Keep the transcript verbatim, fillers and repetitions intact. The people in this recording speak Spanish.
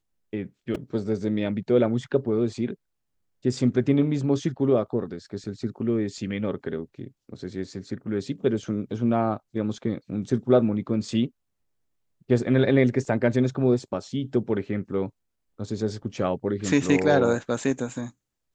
Eh, yo, pues desde mi ámbito de la música puedo decir que siempre tiene un mismo círculo de acordes, que es el círculo de si menor, creo que, no sé si es el círculo de si, pero es un, es una, digamos que un círculo armónico en sí, que es en el, en el que están canciones como Despacito, por ejemplo, no sé si has escuchado, por Sí, sí, claro, ejemplo, despacito, sí.